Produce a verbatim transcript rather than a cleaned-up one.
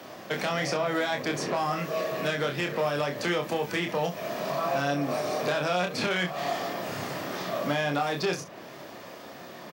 Coming, so I reacted, spun, and then I got hit by like three or four people, and that hurt too. Man, I just